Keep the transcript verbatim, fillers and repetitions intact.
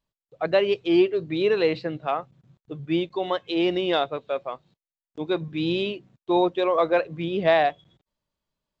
अगर ये ए to be relation था तो बी कोमा ए नहीं आ सकता था, क्योंकि बी तो चलो अगर बी है